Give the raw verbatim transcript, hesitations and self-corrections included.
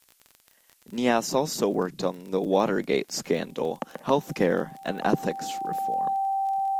Niasse also worked on the Watergate scandal, health care, and ethics reform.